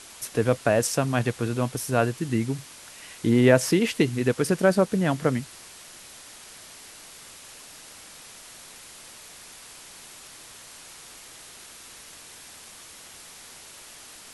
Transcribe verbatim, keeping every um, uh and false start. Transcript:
Você teve a peça, mas depois eu dou uma pesquisada e te digo. E assiste, e depois você traz sua opinião pra mim.